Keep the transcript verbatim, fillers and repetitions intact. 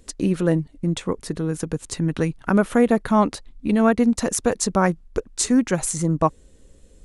Evelyn, interrupted Elizabeth timidly. I'm afraid I can't. You know, I didn't expect to buy but two dresses in Boston.